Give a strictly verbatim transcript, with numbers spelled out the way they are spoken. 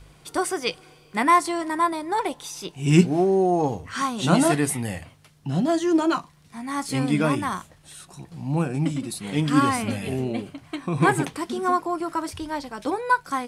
一筋ななじゅうななねんの歴史。えおー、はい、老舗ですね。ななじゅうなな ななじゅうなな縁起がいい。すごい、もう縁起いいですね。縁起いいですね。はい、まず滝川工業株式会社がどんな会